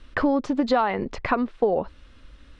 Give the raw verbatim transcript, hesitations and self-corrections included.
called to the giant to come forth.